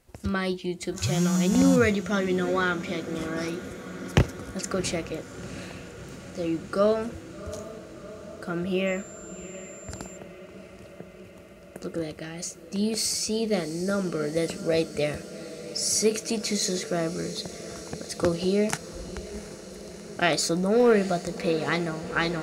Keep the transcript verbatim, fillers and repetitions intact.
my YouTube channel, and you already probably know why I'm checking it, right? Let's go check it. There you go. Come here. Look at that, guys. Do you see that number that's right there? sixty-two subscribers. Let's go here. Alright, so don't worry about the pay. I know, I know.